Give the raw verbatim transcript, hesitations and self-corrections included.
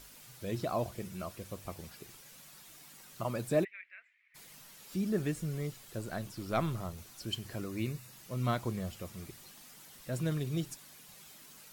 welche auch hinten auf der Verpackung steht. Warum erzähle ich euch das? Viele wissen nicht, dass es einen Zusammenhang zwischen Kalorien und Makronährstoffen gibt. Das ist nämlich nichts